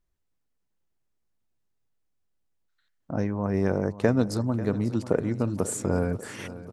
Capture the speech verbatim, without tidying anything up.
ايوه، هي كانت زمن جميل تقريبا، بس